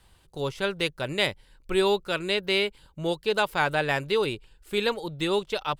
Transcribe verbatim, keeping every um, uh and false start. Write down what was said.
कौशल दे कन्नै प्रयोग करने दे मौके दा फायदा लैंदे होई फिल्म उद्योग च